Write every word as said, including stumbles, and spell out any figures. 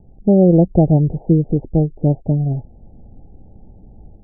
Harry looked at him to see if he spoke jest English.